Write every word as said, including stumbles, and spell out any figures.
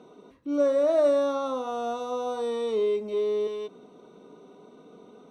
ले आएंगे।